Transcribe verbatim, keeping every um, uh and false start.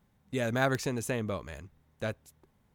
Yeah, the Mavericks in the same boat, man. That's